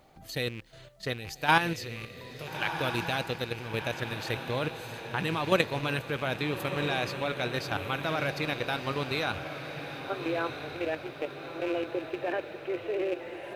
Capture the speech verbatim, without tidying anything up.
Sent, sent estants, eh, tota l'actualitat, totes les novetats en el sector. Anem a veure com van els preparatius. Ho fem en la seva alcaldessa. Marta Barrachina, què tal? Molt bon dia. Bon dia. Mira, sí, en la intensitat que se,